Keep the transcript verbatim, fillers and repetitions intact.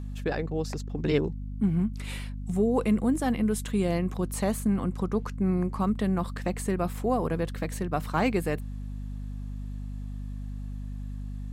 ein großes Problem. Mhm. Wo in unseren industriellen Prozessen und Produkten kommt denn noch Quecksilber vor oder wird Quecksilber freigesetzt?